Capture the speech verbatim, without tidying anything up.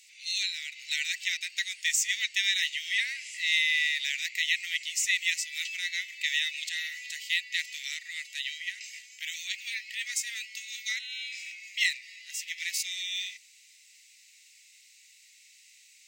La verdad es que bastante acontecido el tema de la lluvia. Eh, la verdad es que ayer no me quise ni asomar por acá porque había mucha mucha gente, harto barro, harta lluvia. Pero hoy como el clima se mantuvo igual bien, así que por eso